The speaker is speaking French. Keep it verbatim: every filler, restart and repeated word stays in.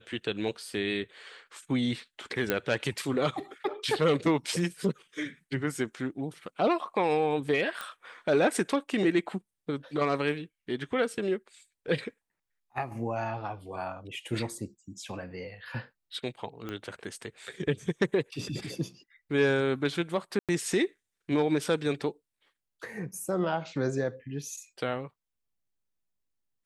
plus tellement que c'est fouillis, toutes les attaques et tout là. Tu fais un peu au pif. Du coup, c'est plus ouf. Alors qu'en V R, là, c'est toi qui mets les coups euh, dans la vraie vie. Et du coup, là, c'est mieux. À voir, à voir. Mais je suis toujours sceptique sur la V R. Je comprends, je vais te faire tester. Mais euh, bah, je vais devoir te laisser, mais on remet ça bientôt. Ça marche, vas-y, à plus. Ciao.